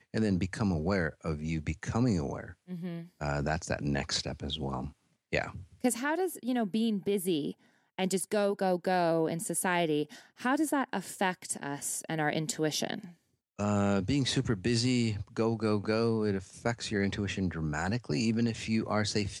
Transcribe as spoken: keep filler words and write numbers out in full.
and then become aware of you becoming aware. Mm-hmm. Uh, that's that next step as well. Yeah. Because how does, you know, being busy and just go, go, go in society, how does that affect us and our intuition? Uh, being super busy, go, go, go, it affects your intuition dramatically. Even if you are, say,